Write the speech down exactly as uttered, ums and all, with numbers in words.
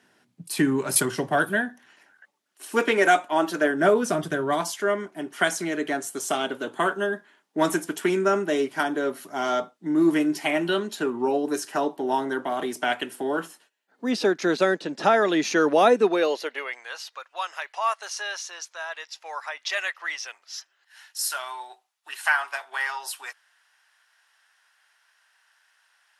to a social partner, flipping it up onto their nose, onto their rostrum, and pressing it against the side of their partner. Once it's between them, they kind of uh, move in tandem to roll this kelp along their bodies back and forth. Researchers aren't entirely sure why the whales are doing this, but one hypothesis is that it's for hygienic reasons. So we found that whales with